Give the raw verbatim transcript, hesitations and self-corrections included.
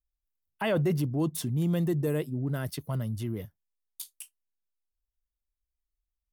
Ayodeji bụ otu n'ime ndị dere iwu na-achịkwa Naịjirịa.